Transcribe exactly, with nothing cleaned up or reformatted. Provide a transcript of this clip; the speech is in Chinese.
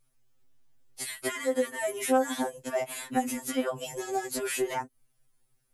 对对对对，你说的很对，曼城最有名的呢就是两。